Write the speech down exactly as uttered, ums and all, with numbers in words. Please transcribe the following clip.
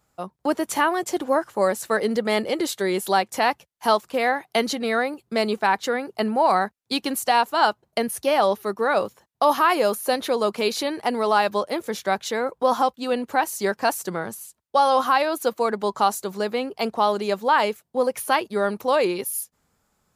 With a talented workforce for in-demand industries like tech, healthcare, engineering, manufacturing, and more, you can staff up and scale for growth. Ohio's central location and reliable infrastructure will help you impress your customers, while Ohio's affordable cost of living and quality of life will excite your employees.